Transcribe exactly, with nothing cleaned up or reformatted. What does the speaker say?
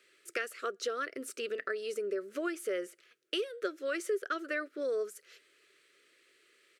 Discuss how John and Stephen are using their voices and the voices of their wolves